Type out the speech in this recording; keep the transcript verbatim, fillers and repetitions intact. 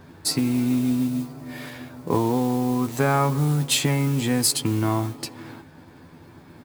O thou who changest not,